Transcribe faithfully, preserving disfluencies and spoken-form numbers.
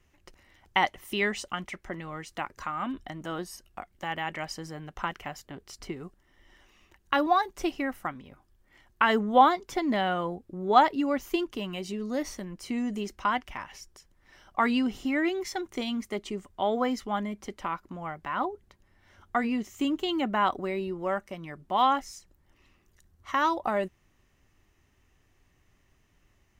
at fierce entrepreneurs dot com, and those are, that address is in the podcast notes too. I want to hear from you. I want to know what you're thinking as you listen to these podcasts. Are you hearing some things that you've always wanted to talk more about? Are you thinking about where you work and your boss? How are